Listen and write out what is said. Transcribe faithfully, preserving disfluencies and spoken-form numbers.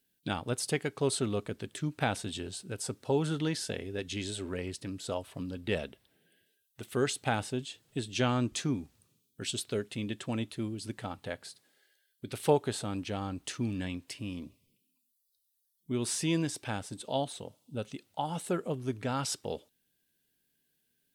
Now, let's take a closer look at the two passages that supposedly say that Jesus raised himself from the dead. The first passage is John two, verses thirteen to twenty-two is the context, with the focus on John two nineteen. We will see in this passage also that the author of the gospel